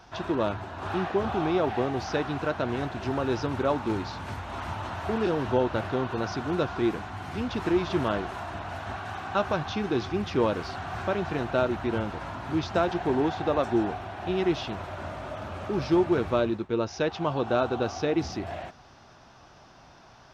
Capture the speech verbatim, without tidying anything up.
Titular, enquanto o meia Albano segue em tratamento de uma lesão grau dois. O Leão volta a campo na segunda-feira, vinte e três de maio. A partir das vinte horas, para enfrentar o Ipiranga, no Estádio Colosso da Lagoa, em Erechim. O jogo é válido pela sétima rodada da Série C.